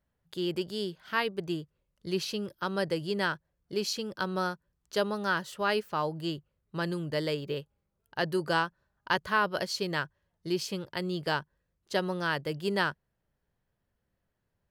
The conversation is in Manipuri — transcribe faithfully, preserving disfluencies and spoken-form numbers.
ꯀꯦꯗꯒꯤ ꯍꯥꯏꯕꯗꯤ ꯂꯤꯁꯤꯡ ꯑꯃꯗꯒꯤꯅ ꯂꯤꯁꯤꯡ ꯑꯃ ꯆꯥꯝꯃꯉꯥ ꯁ꯭ꯋꯥꯏꯐꯥꯎꯒꯤ ꯃꯅꯨꯡꯗ ꯂꯩꯔꯦ, ꯑꯗꯨꯒ ꯑꯊꯥꯕ ꯑꯁꯤꯅ ꯂꯤꯁꯤꯡ ꯑꯅꯤꯒ ꯆꯥꯝꯃꯉꯥꯗꯒꯤꯅ